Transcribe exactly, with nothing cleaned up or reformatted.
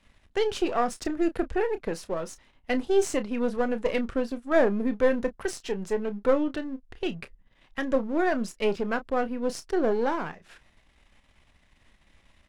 Then she asked him who Copernicus was, and he said he was one of the emperors of Rome who burned the Christians in a golden pig, and the worms ate him up while he was still alive.